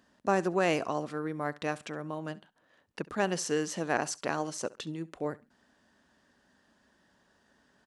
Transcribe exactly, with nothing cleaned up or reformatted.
"By the way," Oliver remarked after a moment, "the Prentices have asked Alice up to Newport."